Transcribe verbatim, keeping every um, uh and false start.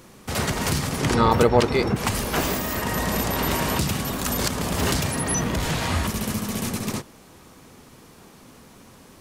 No, pero ¿por qué?